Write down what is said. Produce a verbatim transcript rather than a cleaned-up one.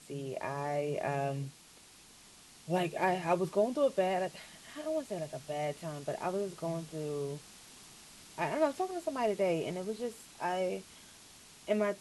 See, I um like I I was going through a bad like, I don't want to say like a bad time, but I was going through I, I don't know, I was talking to somebody today and it was just I in my